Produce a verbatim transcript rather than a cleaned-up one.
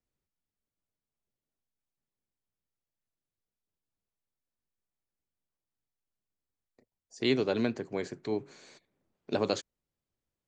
Sí, totalmente, como dices tú, las votaciones.